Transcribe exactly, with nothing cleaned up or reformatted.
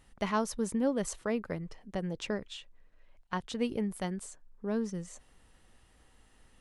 The house was no less fragrant than the church. After the incense, roses.